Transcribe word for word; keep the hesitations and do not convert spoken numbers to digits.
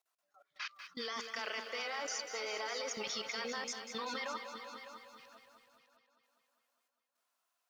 Las carreteras federales mexicanas número